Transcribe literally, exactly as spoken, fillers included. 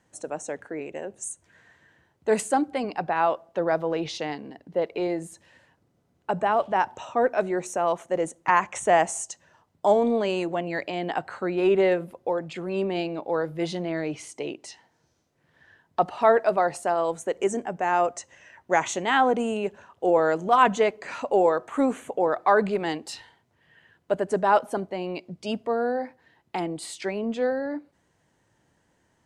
Most of us are creatives. There's something about the revelation that is about that part of yourself that is accessed only when you're in a creative or dreaming or visionary state. A part of ourselves that isn't about rationality or logic or proof or argument, but that's about something deeper and stranger